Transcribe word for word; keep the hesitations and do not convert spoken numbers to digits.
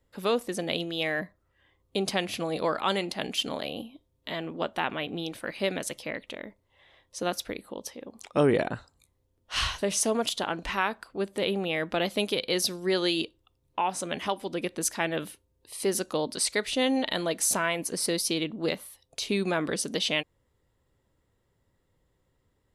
Kvothe is an Aimir intentionally or unintentionally, and what that might mean for him as a character. So that's pretty cool too. Oh yeah. There's so much to unpack with the Aimir, but I think it is really awesome and helpful to get this kind of physical description and like signs associated with two members of the Shan.